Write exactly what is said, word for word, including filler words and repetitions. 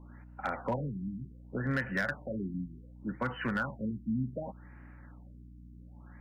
a com és més llarg que l'oïda i pot sonar un timbre